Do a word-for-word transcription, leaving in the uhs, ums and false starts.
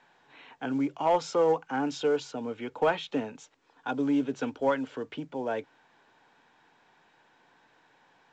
And we also answer some of your questions. I believe it's important for people like